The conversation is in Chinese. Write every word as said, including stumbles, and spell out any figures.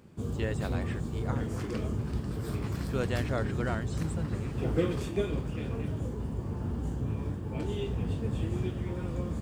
接下来是第二次，这件事儿是个让人心酸的。